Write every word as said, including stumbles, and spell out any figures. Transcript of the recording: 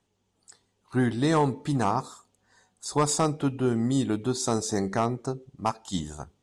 Rue Léon Pinart, soixante-deux mille deux cent cinquante Marquise